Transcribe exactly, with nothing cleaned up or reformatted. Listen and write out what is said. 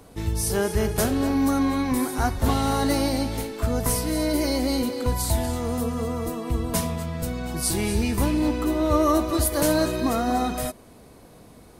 सधैँ तन मन आत्माले खोजेको छु जीवनको पुस्तकमा